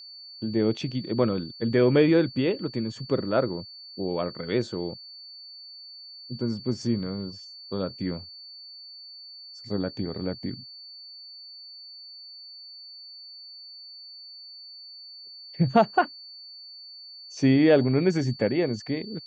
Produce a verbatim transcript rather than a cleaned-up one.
El dedo chiquito, bueno, el, el dedo medio del pie lo tienen súper largo, o al revés, o... Entonces, pues sí, ¿no? Es relativo, es relativo, relativo. Sí, algunos necesitarían, es que